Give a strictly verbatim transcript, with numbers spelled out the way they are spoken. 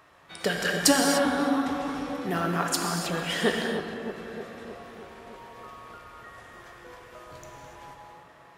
Dun dun dun! No, I'm not sponsored.